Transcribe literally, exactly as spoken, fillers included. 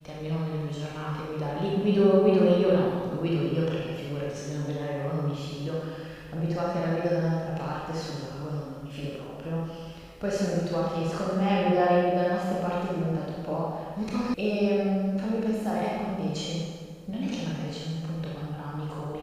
termino le mie giornate a guidare, lì guido, guido io, no, guido io perché figurati se devo guidare loro non mi fido, abituati alla guida dall'altra parte sul lago non mi fido proprio, poi sono abituati secondo me a guidare dalle nostre parti è diventato un po', un po' e fammi pensare, ecco invece non è che magari c'è un punto panoramico